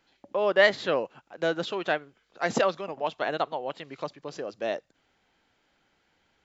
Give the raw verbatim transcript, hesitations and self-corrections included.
Oh, that show, the the show which I'm I said I was going to watch but ended up not watching because people say it was bad.